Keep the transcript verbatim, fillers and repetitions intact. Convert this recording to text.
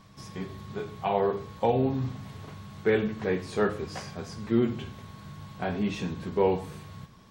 It, that our own weld plate surface has good adhesion to both